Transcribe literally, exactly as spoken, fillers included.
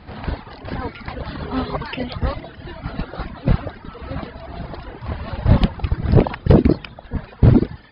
Oh, okay.